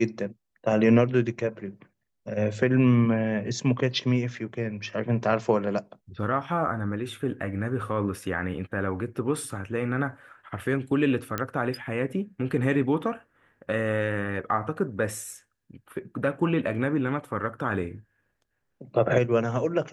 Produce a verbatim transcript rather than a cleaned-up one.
جدا، بتاع ليوناردو دي كابريو. آه فيلم آه اسمه كاتش مي اف يو كان، مش عارف انت عارفه ولا لا. بصراحة أنا ماليش في الأجنبي خالص، يعني أنت لو جيت تبص هتلاقي إن أنا حرفيا كل اللي اتفرجت عليه في حياتي ممكن هاري بوتر، آه، أعتقد. بس ف- ده كل الأجنبي اللي أنا اتفرجت عليه. طب حلو، انا هقول لك